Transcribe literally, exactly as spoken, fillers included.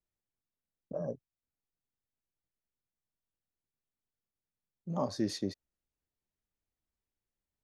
Eh, no, sì, sì.